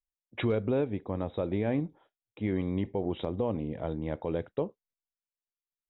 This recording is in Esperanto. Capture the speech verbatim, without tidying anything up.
Ĉu eble vi konas aliajn, kiujn ni povus aldoni al nia kolekto?